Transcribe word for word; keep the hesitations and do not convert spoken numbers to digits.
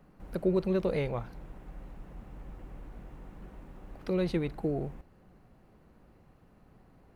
แต่กูก็ต้องเลือกตัวเองว่ะกูต้องเลือกชีวิตกู